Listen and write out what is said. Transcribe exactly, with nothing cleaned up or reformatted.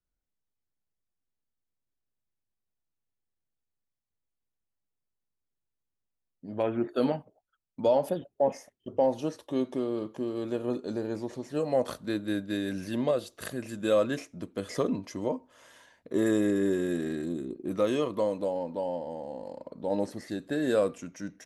Bah justement. Bah en fait, je pense, je pense juste que, que, que les, re- les réseaux sociaux montrent des, des, des images très idéalistes de personnes, tu vois. Et, et d'ailleurs, dans, dans, dans, dans nos sociétés, il y a, tu, tu,